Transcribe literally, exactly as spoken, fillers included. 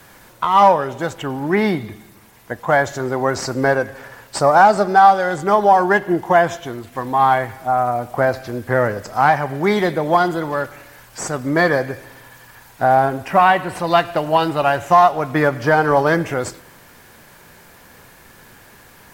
hours just to read the questions that were submitted. So as of now, there is no more written questions for my uh, question periods. I have weeded the ones that were submitted and tried to select the ones that I thought would be of general interest.